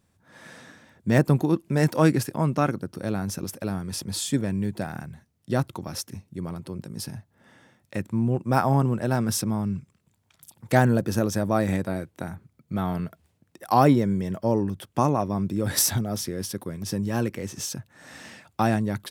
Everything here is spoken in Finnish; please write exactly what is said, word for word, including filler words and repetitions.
Meidät, on, meidät oikeasti on tarkoitettu elämään sellaista elämää, missä me syvennytään jatkuvasti Jumalan tuntemiseen. Et mu, mä oon mun elämässä, mä oon käynyt läpi sellaisia vaiheita, että mä oon aiemmin ollut palavampi joissain asioissa kuin sen jälkeisissä